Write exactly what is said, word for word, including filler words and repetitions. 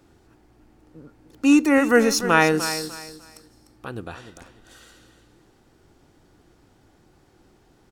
Peter versus Miles. Paano ba?